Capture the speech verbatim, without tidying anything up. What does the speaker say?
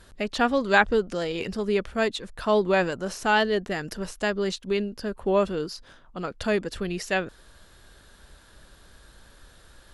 They travelled rapidly until the approach of cold weather decided them to establish winter quarters on October twenty-seventh.